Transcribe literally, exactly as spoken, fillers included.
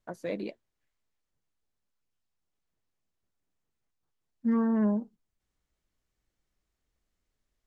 La serie. No.